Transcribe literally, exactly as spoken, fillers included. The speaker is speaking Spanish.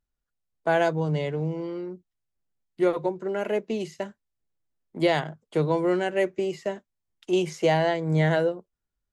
para poner un... Yo compré una repisa, ya, yo compré una repisa y se ha dañado